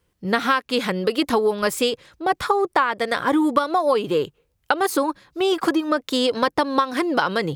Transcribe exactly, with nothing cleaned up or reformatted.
ꯅꯍꯥꯛꯀꯤ ꯍꯟꯕꯒꯤ ꯊꯧꯑꯣꯡ ꯑꯁꯤ ꯃꯊꯧ ꯇꯥꯗꯅ ꯑꯔꯨꯕ ꯑꯃ ꯑꯣꯏꯔꯦ ꯑꯃꯁꯨꯡ ꯃꯤ ꯈꯨꯗꯤꯡꯃꯛꯀꯤ ꯃꯇꯝ ꯃꯥꯡꯍꯟꯕ ꯑꯃꯅꯤ꯫